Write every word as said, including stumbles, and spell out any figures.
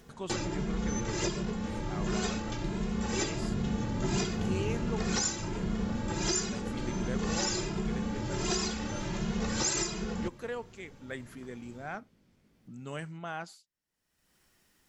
cosas que yo creo que deberíamos hablar es qué es lo que la infidelidad. Yo creo que la infidelidad no es más